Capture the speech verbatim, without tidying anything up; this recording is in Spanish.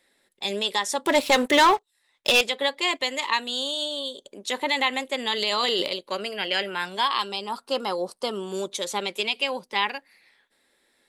En mi caso, por ejemplo, eh, yo creo que depende. A mí, yo generalmente no leo el, el cómic, no leo el manga, a menos que me guste mucho. O sea, me tiene que gustar